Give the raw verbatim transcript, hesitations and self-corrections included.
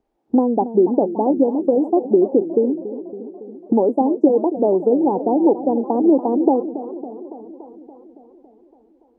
mang đặc điểm độc đáo giống với sóc đĩa trực tuyến. Mỗi ván chơi bắt đầu với nhà cái một trăm tám mươi tám đồng.